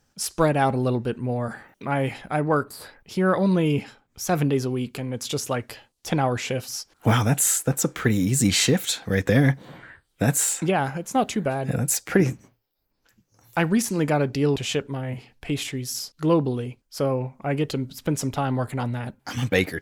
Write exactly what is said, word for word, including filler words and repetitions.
spread out a little bit more. I, I work here only seven days a week, and it's just like ten hour shifts. Wow, that's that's a pretty easy shift right there. That's yeah, it's not too bad. Yeah, that's pretty. I recently got a deal to ship my pastries globally, so I get to spend some time working on that. I'm a baker